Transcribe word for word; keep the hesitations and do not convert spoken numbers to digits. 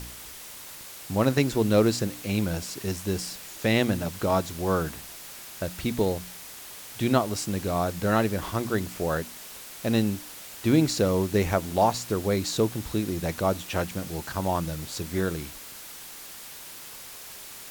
One of the things we'll notice in Amos is this famine of God's word, that people do not listen to God. They're not even hungering for it. And in doing so, they have lost their way so completely that God's judgment will come on them severely.